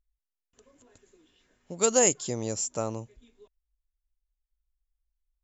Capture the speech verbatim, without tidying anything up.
угадай кем я стану